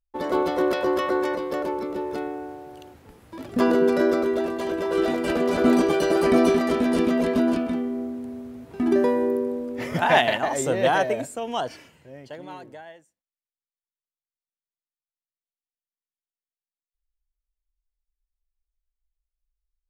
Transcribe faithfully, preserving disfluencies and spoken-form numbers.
Right, awesome. Yeah. yeah, thank you so much. Thank Check you. them out, guys.